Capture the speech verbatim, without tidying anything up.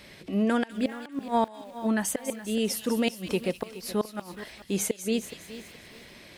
Non abbiamo una serie di strumenti che poi sono i servizi